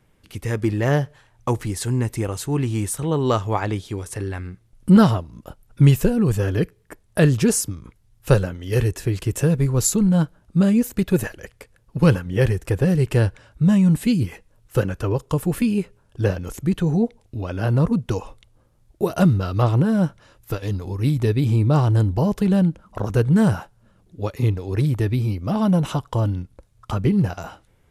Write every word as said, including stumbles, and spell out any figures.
كتاب الله أو في سنة رسوله صلى الله عليه وسلم؟ نعم، مثال ذلك الجسم، فلم يرد في الكتاب والسنة ما يثبت ذلك، ولم يرد كذلك ما ينفيه، فنتوقف فيه لا نثبته ولا نرده. وأما معناه فإن أريد به معنى باطلا رددناه، وإن أريد به معنى حقا قبلناه.